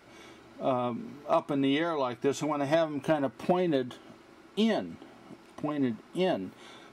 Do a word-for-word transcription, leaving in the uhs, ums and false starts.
um, up in the air like this. I want to have them kind of pointed in, pointed in.